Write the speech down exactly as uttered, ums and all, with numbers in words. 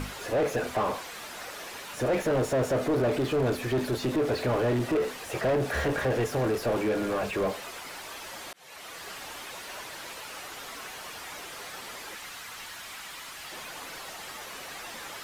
C'est vrai que c'est, enfin, c'est vrai que ça, ça, ça pose la question d'un sujet de société, parce qu'en réalité, c'est quand même très très récent l'essor du M M A, tu vois.